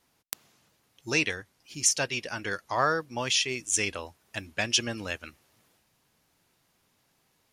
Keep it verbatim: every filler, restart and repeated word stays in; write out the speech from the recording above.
Later, he studied under R. Moshe Zeidel and Benjamin Levin.